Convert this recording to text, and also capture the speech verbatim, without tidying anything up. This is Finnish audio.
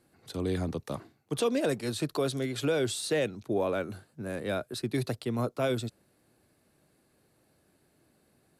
Se oli ihan tota... Mutta se on mielenkiintoista, sit kun esimerkiksi löysi sen puolen ne, ja sit yhtäkkiä mä tajusin,